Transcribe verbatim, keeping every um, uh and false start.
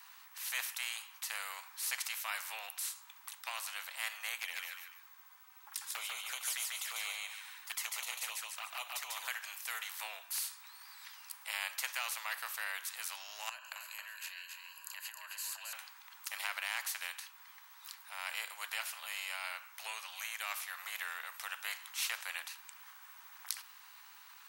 fifty to sixty-five volts, positive and negative. So you, you could see between the two potentials up to one hundred thirty volts. And ten thousand microfarads is a lot of energy. If you were to slip and have an accident, uh, it would definitely uh, blow the lead off your meter or put a big chip in it.